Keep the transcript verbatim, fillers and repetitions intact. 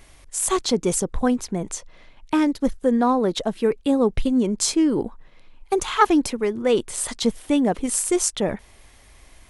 Such a disappointment, and with the knowledge of your ill opinion too, and having to relate such a thing of his sister.